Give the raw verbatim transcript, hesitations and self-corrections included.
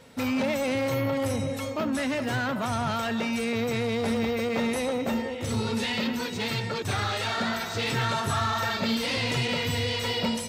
ओ मेहरा वालिए तूने मुझे बुझाया शेरा वालिए।